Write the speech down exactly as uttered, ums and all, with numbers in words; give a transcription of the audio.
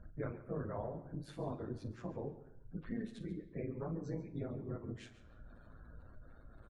Young Erdal, whose father is in trouble, appears to be a promising young revolutionary.